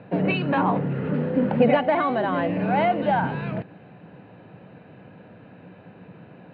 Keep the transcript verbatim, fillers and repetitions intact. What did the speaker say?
Seatbelt. He's got the helmet on. Revved up.